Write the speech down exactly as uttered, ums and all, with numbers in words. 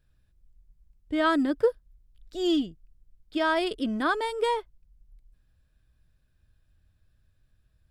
भ्यानक? की? क्या एह् इन्ना मैंह्गा ऐ?